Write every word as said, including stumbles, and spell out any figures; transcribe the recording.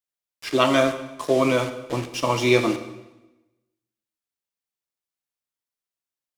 Schlange, Krone und Changieren.